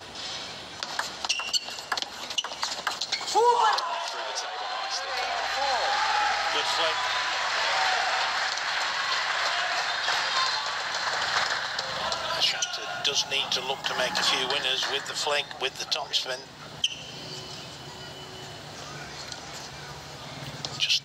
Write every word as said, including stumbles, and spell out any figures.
Forward! Through the table nicely. Good flick. Shanta does need to look to make a few winners with the flick, with the top spin. Just